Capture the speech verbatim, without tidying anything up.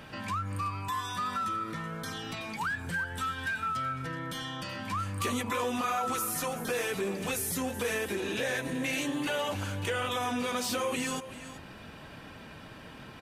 Can you blow my whistle, baby, whistle, baby, let me know. Girl, I'm gonna show you